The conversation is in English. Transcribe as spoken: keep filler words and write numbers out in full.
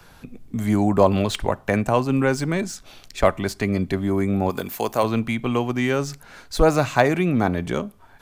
viewed almost what ten thousand resumes, shortlisting, interviewing more than four thousand people over the years. So as a hiring manager,